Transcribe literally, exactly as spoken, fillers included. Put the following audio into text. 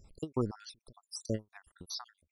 I think we're not staying there for the summer.